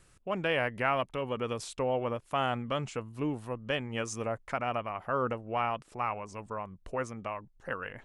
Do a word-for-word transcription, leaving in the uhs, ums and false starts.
One day I galloped over to the store with a fine bunch of blue verbenias that are cut out of a herd of wild flowers over on Poison Dog Prairie.